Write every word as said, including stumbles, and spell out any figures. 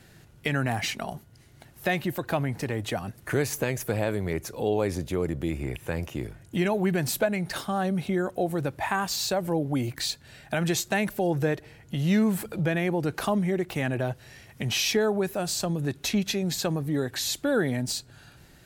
International. Thank you for coming today, John. Chris, thanks for having me. It's always a joy to be here. Thank you. You know, we've been spending time here over the past several weeks, and I'm just thankful that you've been able to come here to Canada and share with us some of the teachings, some of your experience